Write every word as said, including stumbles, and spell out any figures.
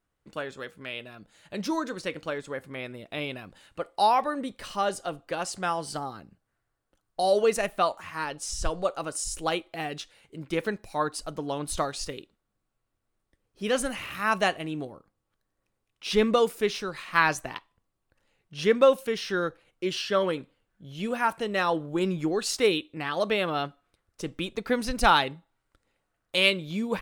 players away from A and M. And Georgia was taking players away from A and M. But Auburn, because of Gus Malzahn, always I felt had somewhat of a slight edge in different parts of the Lone Star State. He doesn't have that anymore. Jimbo Fisher has that. Jimbo Fisher is showing you have to now win your state in Alabama to beat the Crimson Tide, and you